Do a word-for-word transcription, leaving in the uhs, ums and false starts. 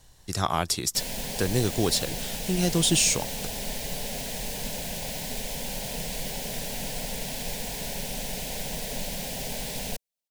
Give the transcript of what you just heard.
其他 artist 的那个过程，应该都是爽的。